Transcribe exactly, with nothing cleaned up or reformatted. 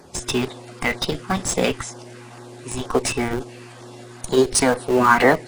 is to thirteen point six is equal to h of water